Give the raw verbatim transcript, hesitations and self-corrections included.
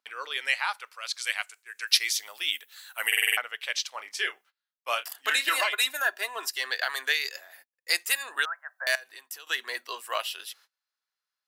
early, and they have to press because they have to. They're, they're chasing a lead. I mean, it's kind of a catch twenty-two. But but even right. but even that Penguins game, I mean, they it didn't really get bad until they made those rushes.